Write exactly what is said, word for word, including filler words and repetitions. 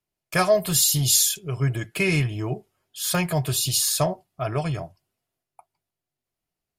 quarante-six rue de Quehelio, cinquante-six, cent à Lorient